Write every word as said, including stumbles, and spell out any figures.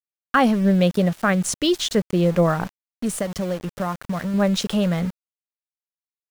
"I have been making a fine speech to Theodora," he said to Lady Throckmorton when she came in.